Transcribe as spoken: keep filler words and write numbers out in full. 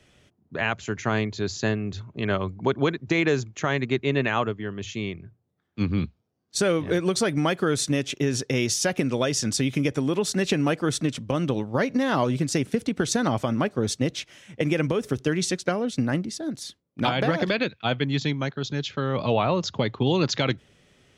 apps are trying to send, you know, what, what data is trying to get in and out of your machine. Mm-hmm. So yeah. It looks like MicroSnitch is a second license. So you can get the Little Snitch and MicroSnitch bundle right now. You can save fifty percent off on MicroSnitch and get them both for thirty-six dollars and ninety cents. Not I'd bad. recommend it. I've been using MicroSnitch for a while. It's quite cool. And it's got a